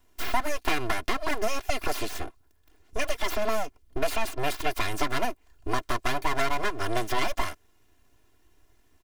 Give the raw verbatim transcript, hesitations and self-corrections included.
तपाईँ कामबाट म धेरै खुसी छु। यदि कसैलाई विशेष मिस्त्री चाहिन्छ भने म तपाईँका बारेमा भनिदिन्छु है त।